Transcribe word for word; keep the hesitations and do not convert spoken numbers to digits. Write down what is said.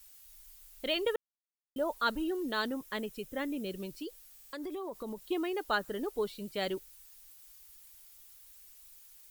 రెండువేల ఎనిమిదిలో అభియుమ్ నానుమ్ అనే చిత్రాన్ని నిర్మించి, అందులో ఒక ముఖ్యమైన పాత్రను పోషించారు.